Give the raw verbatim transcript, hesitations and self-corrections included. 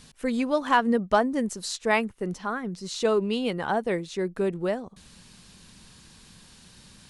for you will have an abundance of strength and time to show me and others your goodwill.